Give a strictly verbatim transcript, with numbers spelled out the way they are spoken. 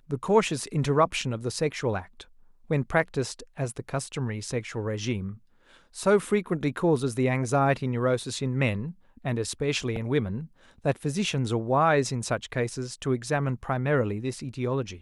the cautious interruption of the sexual act, when practiced as the customary sexual regime, so frequently causes the anxiety neurosis in men, and especially in women, that physicians are wise in such cases to examine primarily this etiology.